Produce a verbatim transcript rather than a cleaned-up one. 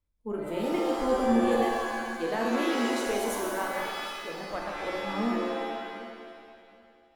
ஒரு வேலைக்கு போக முடியல, எல்லாருமே இங்கிலீஷ் பேச சொல்றாங்க. என்ன பண்ண போறோம்?